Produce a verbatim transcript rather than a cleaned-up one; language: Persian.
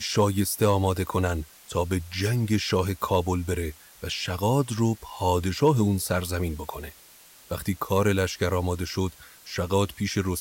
شایسته آماده کنن تا به جنگ شاه کابل بره و شغاد رو پادشاه اون سرزمین بکنه. وقتی کار لشکر آماده شد، شغاد پیش